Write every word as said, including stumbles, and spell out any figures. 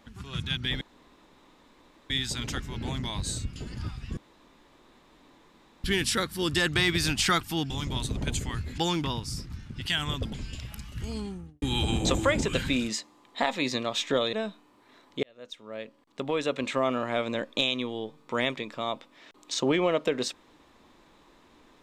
Full of dead babies and a truck full of bowling balls. Between a truck full of dead babies and a truck full of bowling balls with a pitchfork. Bowling balls. You can't unload the ball. So Frank's at the Fees. Halfy's in Australia. Yeah, that's right. The boys up in Toronto are having their annual Brampton comp. So we went up there to